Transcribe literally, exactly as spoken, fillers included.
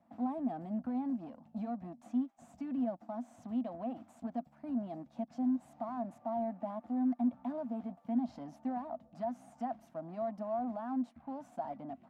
Langham in Grandview. Your boutique Studio Plus suite awaits with a premium kitchen, spa-inspired bathroom, and elevated finishes throughout. Just steps from your door, lounge poolside in a